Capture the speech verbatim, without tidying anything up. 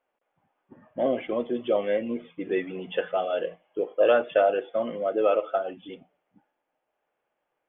مامان شما توی جامعه نیستی ببینی چه خبره. دختره از شهرستان اومده برا خرجی.